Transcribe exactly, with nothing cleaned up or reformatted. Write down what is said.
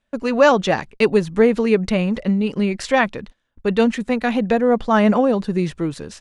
Perfectly well, Jack. It was bravely obtained and neatly extracted. But don't you think I had better apply an oil to these bruises?